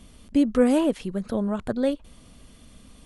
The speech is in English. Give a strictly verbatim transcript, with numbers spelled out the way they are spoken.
"Be brave," he went on rapidly.